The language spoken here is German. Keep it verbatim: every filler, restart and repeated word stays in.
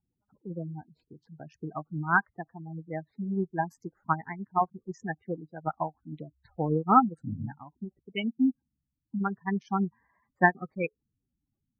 Oder ich gehe zum Beispiel auf den Markt, da kann man sehr viel plastikfrei einkaufen, ist natürlich aber auch wieder teurer, muss man ja auch nicht bedenken. Und man kann schon sagen, okay,